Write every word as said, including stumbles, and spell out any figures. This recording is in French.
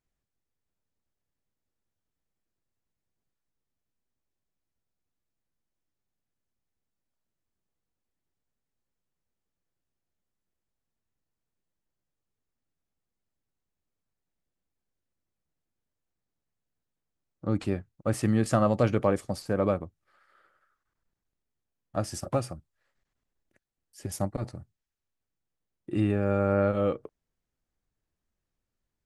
Ok. Ouais, c'est mieux, c'est un avantage de parler français là-bas, quoi. Ah, c'est sympa ça. C'est sympa, toi. Et euh,